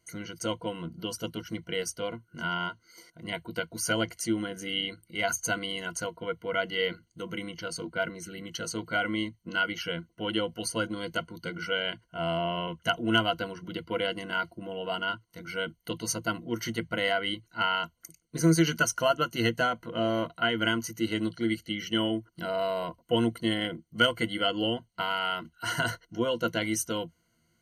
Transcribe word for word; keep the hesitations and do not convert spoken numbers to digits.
myslím, že celkom dostatočný priestor na nejakú takú selekciu medzi jazdcami na celkové porade, dobrými časovkármi, zlými časovkármi. Navyše pôjde o poslednú etapu, takže uh, tá únava tam už bude poriadne naakumulovaná, takže toto sa tam určite prejaví a myslím si, že tá skladba tých etáp uh, aj v rámci tých jednotlivých týždňov uh, ponúkne veľké divadlo a Vuelta takisto